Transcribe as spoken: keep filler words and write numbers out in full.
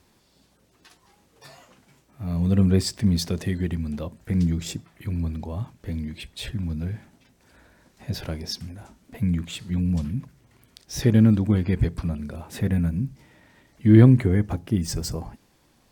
오늘은 웨스트민스터 대궤리 문답 백육십육 문과 백육십칠 문을 해설하겠습니다. 백육십육 문. 세례는 누구에게 베푸는가? 세례는 유형교회 밖에 있어서